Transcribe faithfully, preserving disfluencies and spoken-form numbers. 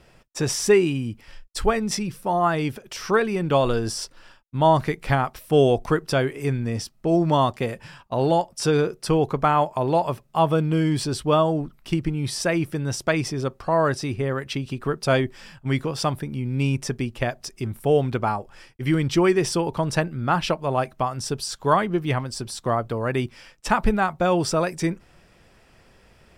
to see twenty-five trillion dollars market cap for crypto in this bull market. A lot to talk about, a lot of other news as well. Keeping you safe in the space is a priority here at Cheeky Crypto, and we've got something you need to be kept informed about. If you enjoy this sort of content, mash up the like button, subscribe if you haven't subscribed already, tap in that bell, selecting